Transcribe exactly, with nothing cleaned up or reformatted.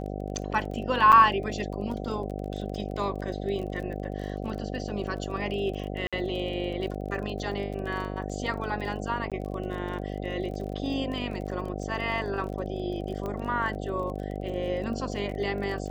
particolari, poi cerco molto su TikTok, su internet, molto spesso mi faccio magari eh, le, le parmigiane sia con la melanzana che con eh, le zucchine, metto la mozzarella, un po' di, di formaggio, eh, non so se le hai mai assaggiate.